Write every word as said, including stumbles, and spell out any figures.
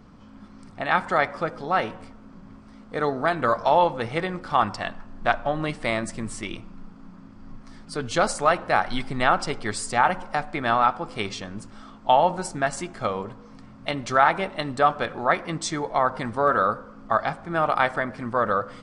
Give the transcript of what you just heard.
And after I click like, it'll render all of the hidden content that only fans can see. So just like that, you can now take your static F B M L applications, all of this messy code, and drag it and dump it right into our converter, our F B M L to iframe converter,